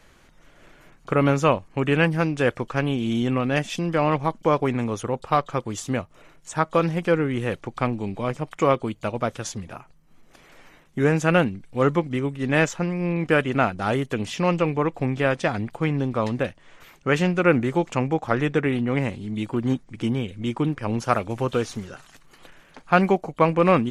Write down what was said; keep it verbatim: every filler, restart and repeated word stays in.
그러면서 우리는 현재 북한이 이 인원의 신병을 확보하고 있는 것으로 파악하고 있으며 사건 해결을 위해 북한군과 협조하고 있다고 밝혔습니다. 유엔사는 월북 미국인의 성별이나 나이 등 신원 정보를 공개하지 않고 있는 가운데 외신들은 미국 정부 관리들을 인용해 이 미군이 미군 병사라고 보도했습니다. 한국 국방부는